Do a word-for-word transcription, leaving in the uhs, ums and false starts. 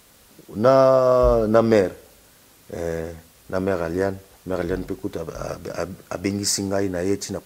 na na mère eh na mère Aliane mère Aliane pekuta abengi singai na yeti na